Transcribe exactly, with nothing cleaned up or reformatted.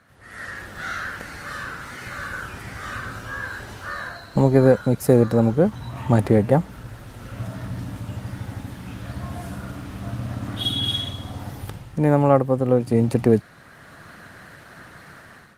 നമുക്കിത് മിക്സ് ചെയ്തിട്ട് നമുക്ക് മാറ്റി വയ്ക്കാം. ഇനി നമ്മൾ അടുപ്പത്തുള്ള ഒരു ചീനച്ചട്ടി വെച്ച്